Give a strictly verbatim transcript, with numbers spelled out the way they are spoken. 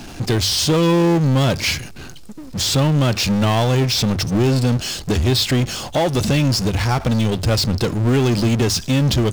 there's so much, so much knowledge, so much wisdom, the history, all the things that happen in the Old Testament that really lead us into a